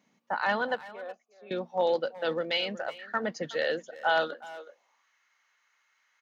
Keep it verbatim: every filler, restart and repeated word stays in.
The island appears to hold the remains of hermitages of